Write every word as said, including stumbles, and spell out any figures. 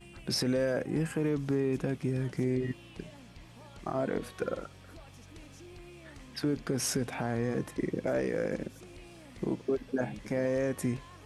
بس لا يخرب بيتك يا كيد، عرفتها سويت قصة حياتي، أيوة وكل حكاياتي.